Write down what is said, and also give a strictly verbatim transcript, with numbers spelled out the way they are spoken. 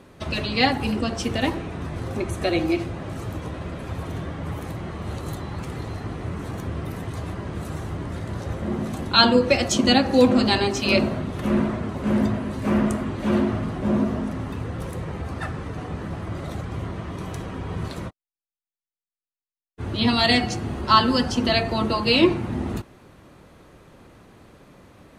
कर लिया, इनको अच्छी तरह मिक्स करेंगे। आलू पे अच्छी तरह कोट हो जाना चाहिए। ये हमारे आलू अच्छी तरह कोट हो गए।